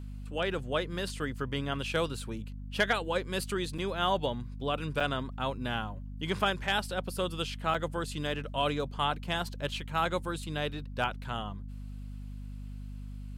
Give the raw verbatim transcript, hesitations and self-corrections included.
Dwight of White Mystery for being on the show this week. Check out White Mystery's new album, Blood and Venom, out now. You can find past episodes of the Chicagoverse United audio podcast at chicagoverse united dot com.